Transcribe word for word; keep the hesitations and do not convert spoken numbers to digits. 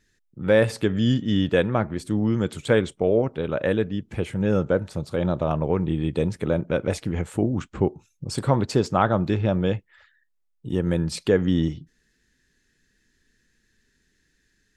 hvad skal vi i Danmark, hvis du er ude med Total Sport, eller alle de passionerede badmintontrænere, der render rundt i det danske land, hvad, hvad skal vi have fokus på? Og så kommer vi til at snakke om det her med, jamen skal vi